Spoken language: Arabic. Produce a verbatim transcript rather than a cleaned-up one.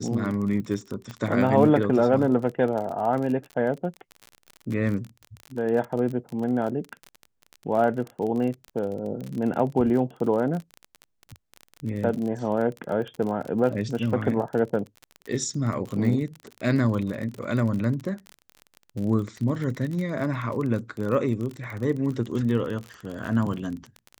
تسمع إمم. مين بتست تفتح أنا أغاني هاقول كده لك الأغاني وتسمعها؟ اللي فاكرها، عامل إيه في حياتك، جامد. ده يا حبيبي طمني عليك، وعارف أغنية آه، من أول يوم في الوانة، جامد. خدني هواك عشت مع بس عشت مش فاكر معاك. بقى حاجة تانية. اسمع إمم. أغنية أنا ولا أنت أنا ولا أنت. وفي مرة تانية أنا هقول لك رأيي في وسط الحبايب وأنت تقول لي رأيك في أنا ولا أنت.